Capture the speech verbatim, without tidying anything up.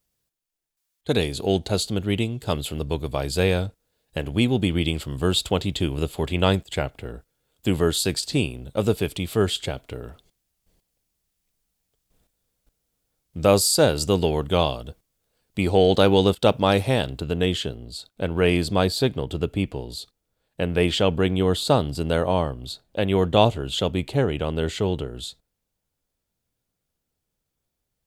Today's Old Testament reading comes from the book of Isaiah, and we will be reading from verse twenty-two of the forty-ninth chapter through verse sixteen of the fifty-first chapter. Thus says the Lord God, Behold, I will lift up my hand to the nations, and raise my signal to the peoples, and they shall bring your sons in their arms, and your daughters shall be carried on their shoulders.